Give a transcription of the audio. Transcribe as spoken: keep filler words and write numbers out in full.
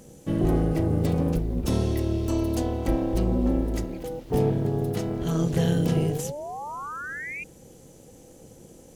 Although it's